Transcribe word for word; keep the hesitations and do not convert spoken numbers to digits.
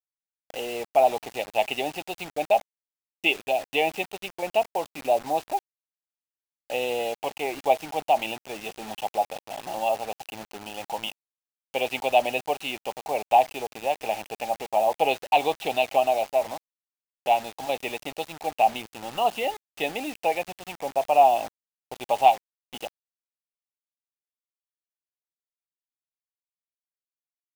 eh, para lo que sea. O sea, que lleven ciento cincuenta, sí, o sea, lleven ciento cincuenta por si las moscas, eh, porque igual cincuenta mil entre ellas es mucha plata, o sea, no vas a gastar quinientos mil en comida. Pero cincuenta mil es por si toca coger taxi o lo que sea, que la gente tenga preparado, pero es algo opcional que van a gastar, ¿no? O sea, no es como decirle ciento cincuenta mil, sino no, cien, cien mil y traigan ciento cincuenta para, por si pasa algo, y ya.